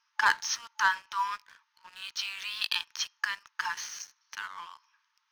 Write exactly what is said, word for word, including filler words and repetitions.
katsu tendon, onigiri, and chicken casserole.